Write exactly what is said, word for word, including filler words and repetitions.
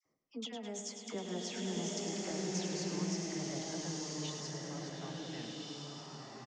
Interest develops real estate evidence response and that other locations across North America.